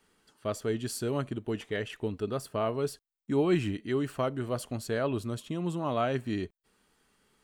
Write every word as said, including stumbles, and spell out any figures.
Faço a edição aqui do podcast Contando as Favas. E hoje, eu e Fábio Vasconcelos, nós tínhamos uma live